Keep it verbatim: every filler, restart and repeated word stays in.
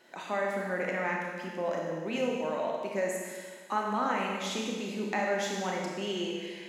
hard for her to interact with people in the real world, because online she could be whoever she wanted to be,